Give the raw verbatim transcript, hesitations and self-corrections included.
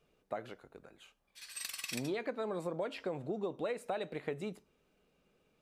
Так же, как и дальше. Некоторым разработчикам в Google Play стали приходить